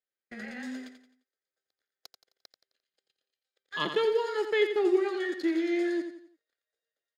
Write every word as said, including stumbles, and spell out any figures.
I don't want to face the world in tears.